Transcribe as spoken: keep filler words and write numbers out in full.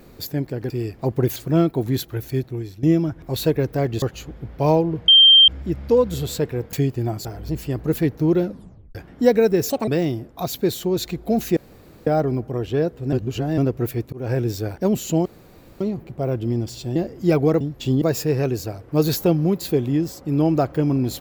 Nós temos que agradecer ao prefeito Franco, ao vice-prefeito Luiz Lima, ao secretário de esporte, o Paulo, e todos os secretários nas áreas, enfim, a prefeitura. E agradecer também às pessoas que confiaram no projeto, né, do Jaime, da prefeitura realizar. É um sonho que para de Minas tinha e agora vai ser realizado. Nós estamos muito felizes, em nome da Câmara Municipal.